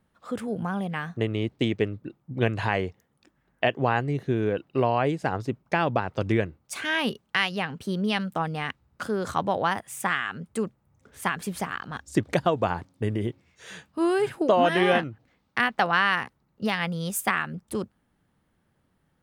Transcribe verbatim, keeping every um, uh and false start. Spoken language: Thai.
คือถูกมากเลยนะในนี้ตีเป็นเงินไทย Advance นี่คือหนึ่งร้อยสามสิบเก้าบาทต่อเดือนใช่อ่ะอย่างพรีเมียมตอนเนี้ยคือเขาบอกว่า สามจุดสามสาม อ่ะสิบเก้าบาทในนี้เฮ้ยถูกมากต่อเดือนอ่ะแต่ว่าอย่างอันนี้ สามจุด